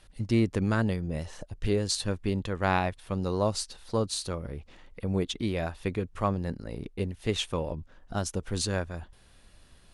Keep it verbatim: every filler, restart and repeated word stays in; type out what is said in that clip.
Indeed, the Manu myth appears to have been derived from the lost flood story, in which Ea figured prominently in fish form as the preserver.